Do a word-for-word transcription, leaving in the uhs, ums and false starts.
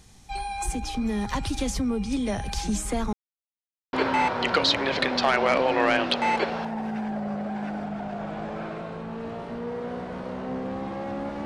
C'est une application mobile qui sert en... You've got significant tire wear all around.